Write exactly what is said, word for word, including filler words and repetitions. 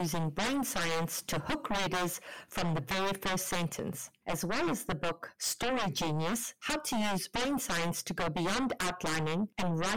using brain science to hook readers from the very first sentence, as well as the book Story Genius, How to Use Brain Science to Go Beyond Outlining and Write